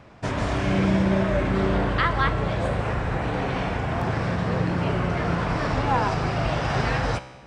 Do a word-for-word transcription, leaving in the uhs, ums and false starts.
I like this.